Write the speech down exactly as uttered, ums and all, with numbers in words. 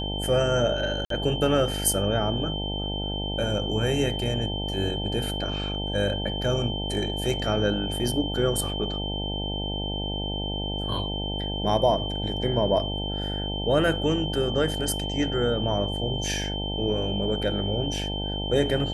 فكنت انا في ثانويه عامه، آه، وهي كانت آه، بتفتح اكونت فيك على الفيسبوك، هي وصاحبتها اه. مع بعض، الاتنين مع بعض. وانا كنت ضايف ناس كتير آه، ما اعرفهمش وما بكلمهمش، وهي كانت